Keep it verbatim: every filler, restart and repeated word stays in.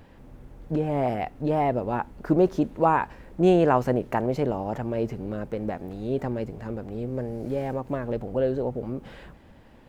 แย่แย่แบบว่าคือไม่คิดว่านี่เราสนิทกันไม่ใช่หรอทำไมถึงมาเป็นแบบนี้ทำไมถึงทำแบบนี้มันแย่มากๆเลยผมก็เลยรู้สึกว่าผม